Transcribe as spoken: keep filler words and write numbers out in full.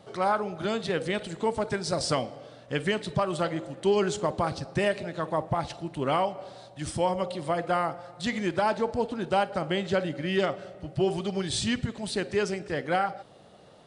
Claro, um grande evento de confraternização, evento para os agricultores, com a parte técnica, com a parte cultural, de forma que vai dar dignidade e oportunidade também de alegria para o povo do município e, com certeza, integrar